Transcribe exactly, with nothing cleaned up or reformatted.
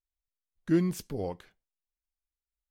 Günzburg